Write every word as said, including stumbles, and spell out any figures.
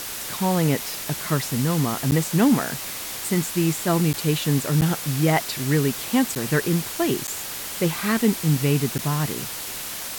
calling it a carcinoma a misnomer, since these cell mutations are not yet really cancer. They're in place. They haven't invaded the body.